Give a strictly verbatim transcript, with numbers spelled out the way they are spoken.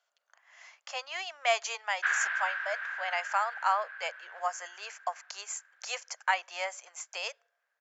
Can you imagine my disappointment when I found out that it was a list of gifts, gift ideas instead?